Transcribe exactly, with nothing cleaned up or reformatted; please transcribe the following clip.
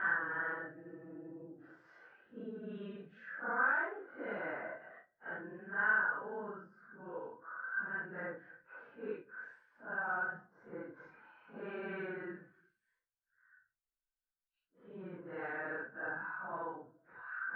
and he tried it, and that was what kind of kick-started his, you know, the whole